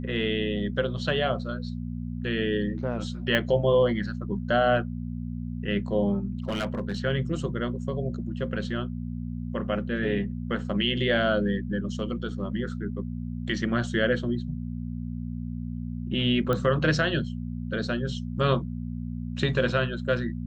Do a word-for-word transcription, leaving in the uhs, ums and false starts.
eh, pero no se hallaba, ¿sabes? Eh, no se Claro. sentía cómodo en esa facultad, eh, con, con la profesión, incluso creo que fue como que mucha presión por parte de Sí. pues familia, de, de nosotros, de sus amigos que quisimos estudiar eso mismo. Y pues fueron tres años, tres años, bueno, sí, tres años casi.